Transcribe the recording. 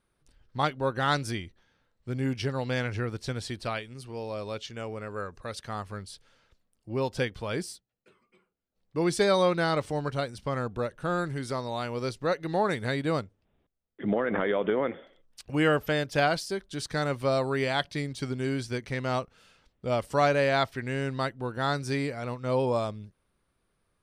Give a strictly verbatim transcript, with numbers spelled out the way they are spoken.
Mike Borgonzi, the new general manager of the Tennessee Titans, will uh, let you know whenever a press conference will take place. But we say hello now to former Titans punter Brett Kern, who's on the line with us. Brett, good morning. How you doing? Good morning. How y'all doing? We are fantastic. Just kind of uh, reacting to the news that came out uh, Friday afternoon. Mike Borgonzi, I don't know um,